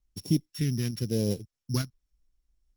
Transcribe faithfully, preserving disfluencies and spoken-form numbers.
keep tuned into the web